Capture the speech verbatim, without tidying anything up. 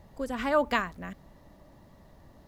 กูจะให้โอกาสนะ